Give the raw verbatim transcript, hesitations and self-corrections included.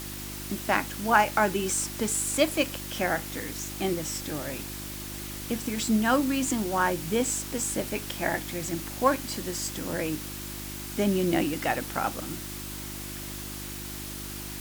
In fact, why are these specific characters in this story? If there's no reason why this specific character is important to the story, then you know you got a problem.